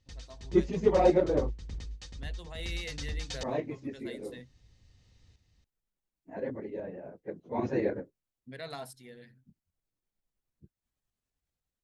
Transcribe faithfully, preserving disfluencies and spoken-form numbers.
किस चीज की पढ़ाई कर रहे हो? मैं तो भाई इंजीनियरिंग कर रहा हूँ कंप्यूटर साइंस से। अरे बढ़िया यार, कौन सा ईयर है? मेरा लास्ट ईयर है।